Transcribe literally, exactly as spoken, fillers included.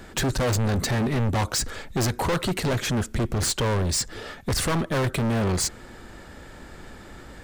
two thousand ten inbox is a quirky collection of people's stories. It's from Erica Mills.